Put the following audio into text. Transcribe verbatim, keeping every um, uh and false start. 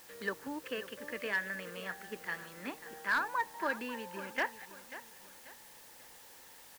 ලොකු කේක් එකකට යන්න නෙමෙයි අපි හිතන් ඉන්නේ. ඉතාමත් පොඩි විදිහට